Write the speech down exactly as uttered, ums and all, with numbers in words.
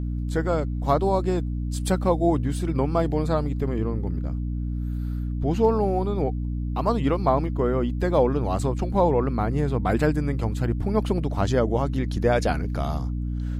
제가 과도하게 집착하고 뉴스를 너무 많이 보는 사람이기 때문에 이러는 겁니다. 보수 언론은 아마도 이런 마음일 거예요. 이때가 얼른 와서 총파업을 얼른 많이 해서 말 잘 듣는 경찰이 폭력성도 과시하고 하길 기대하지 않을까.